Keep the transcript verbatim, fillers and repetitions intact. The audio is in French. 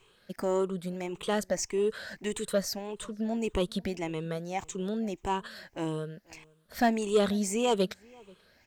école ou d'une même classe parce que de toute façon, tout le monde n'est pas équipé de la même manière, tout le monde n'est pas euh, familiarisé avec